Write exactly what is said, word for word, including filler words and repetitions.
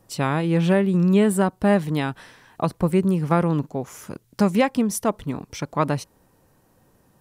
jeżeli nie zapewnia odpowiednich warunków, to w jakim stopniu przekłada się